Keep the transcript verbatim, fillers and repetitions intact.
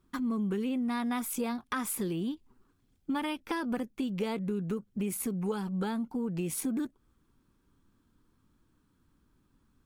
membeli nanas yang asli, mereka bertiga duduk di sebuah bangku di sudut